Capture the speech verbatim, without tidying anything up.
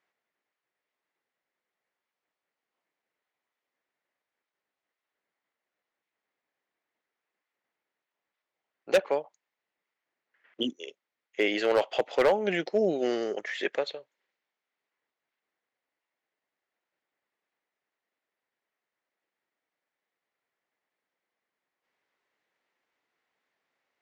D'accord. I et et ils ont leur propre langue du coup ou on tu sais pas ça?